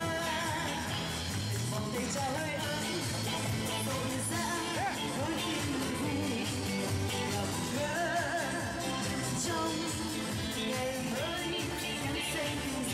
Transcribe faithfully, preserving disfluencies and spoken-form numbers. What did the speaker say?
vòng tay trao hơi ấm rộn rã với tim vui gặp gỡ trong ngày mới